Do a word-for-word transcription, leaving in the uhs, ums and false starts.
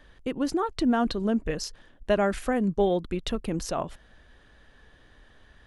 It was not to Mount Olympus that our friend Bold betook himself.